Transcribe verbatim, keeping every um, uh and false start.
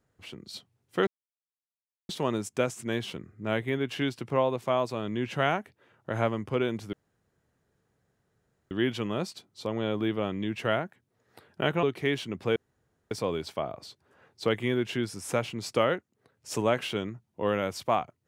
options. First one is destination. Now I can either choose to put all the files on a new track or have them put it into the region list. So I'm going to leave it on new track. And I can location to place all these files. So I can either choose the session start, selection, or at a spot.